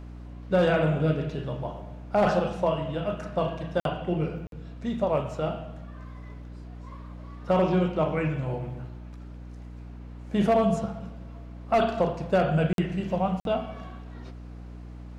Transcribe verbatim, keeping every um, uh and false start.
لا يعلم ذلك إلا الله. آخر إحصائية، أكثر كتاب طبع في فرنسا ترجمة الأربعين النووية في فرنسا. أكثر كتاب مبيع في فرنسا